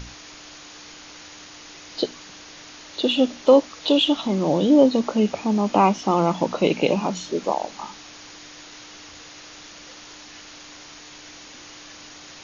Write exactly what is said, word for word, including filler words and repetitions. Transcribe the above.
这就是都就是很容易的就可以看到大象，然后可以给它洗澡嘛。